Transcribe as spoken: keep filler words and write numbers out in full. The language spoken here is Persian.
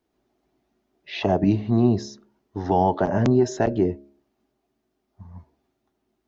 شبیه نیست، واقعاً یه سگه!